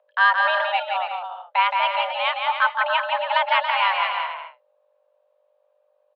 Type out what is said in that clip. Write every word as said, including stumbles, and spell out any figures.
ਆਦਮੀ ਨੂੰ ਵੇਖੋ ਪੈਸੇ ਕਿੰਨੇ ਆਪਣੀਆਂ ਉਂਗਲਾਂ ਚੱਟ ਰਿਹਾ ਹੈ।